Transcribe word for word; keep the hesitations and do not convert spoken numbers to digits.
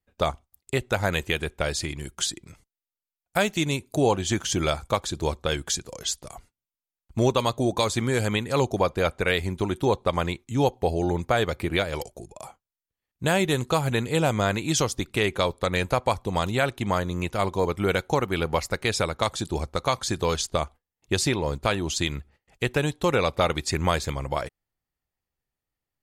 että hänet jätettäisiin yksin. Äitini kuoli syksyllä kaksituhattayksitoista. Muutama kuukausi myöhemmin elokuvateattereihin tuli tuottamani Juoppohullun päiväkirja-elokuvaa. Näiden kahden elämääni isosti keikauttaneen tapahtuman jälkimainingit alkoivat lyödä korville vasta kesällä kaksituhattakaksitoista, ja silloin tajusin, että nyt todella tarvitsin maiseman vai.